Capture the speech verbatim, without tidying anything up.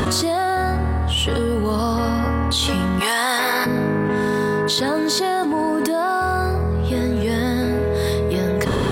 间是我情愿，像谢幕的演员，眼看